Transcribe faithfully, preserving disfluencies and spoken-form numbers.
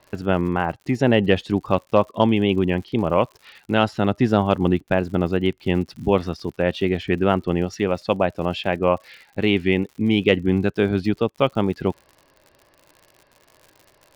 percben már tizenegyest rúghattak, ami még ugyan kimaradt, de aztán a tizenharmadik percben az egyébként borzasztó tehetséges védő Antonio Silva szabálytalansága révén még egy büntetőhöz jutottak, amit